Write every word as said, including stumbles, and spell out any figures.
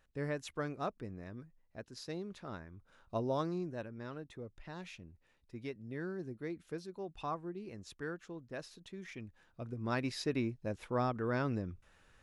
there had sprung up in them at the same time a longing that amounted to a passion to get nearer the great physical poverty and spiritual destitution of the mighty city that throbbed around them.